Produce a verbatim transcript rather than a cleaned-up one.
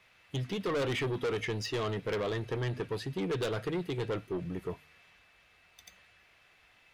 Il titolo ha ricevuto recensioni prevalentemente positive dalla critica e dal pubblico.